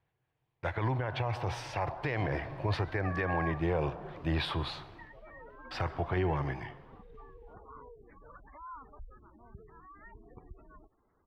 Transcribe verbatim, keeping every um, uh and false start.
Dacă lumea aceasta s-ar teme, cum să tem demonii de El, de Iisus, s-ar pocăi oamenii.